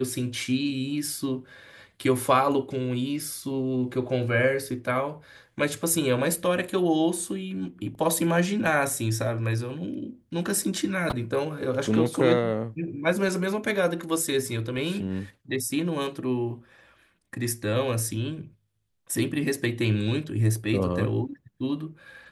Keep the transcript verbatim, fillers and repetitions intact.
eu senti isso, que eu falo com isso, que eu converso e tal. Mas, tipo assim, é uma história que eu ouço e, e posso imaginar, assim, sabe? Mas eu não, nunca senti nada. Então, eu acho Tu que eu sou mesmo- nunca. mais ou menos a mesma pegada que você, assim. Eu também Sim. desci no antro cristão, assim. Sempre respeitei muito e respeito até Aham. hoje, tudo.